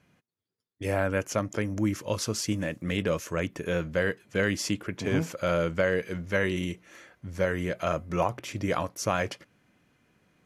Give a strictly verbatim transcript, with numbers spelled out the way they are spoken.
Yeah, that's something we've also seen at Madoff, right? Uh, very, very secretive, mm-hmm. uh, very, very, very uh, blocked to the outside.